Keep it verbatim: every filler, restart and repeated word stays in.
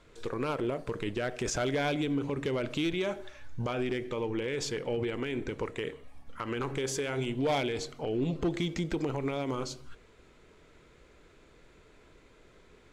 tronarla, porque ya que salga alguien mejor que Valkyria, va directo a doble S, obviamente, porque a menos que sean iguales o un poquitito mejor nada más,